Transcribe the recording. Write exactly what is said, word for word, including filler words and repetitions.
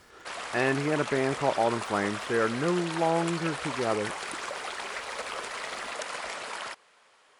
And he had a band called Alden Flames. They are no longer together.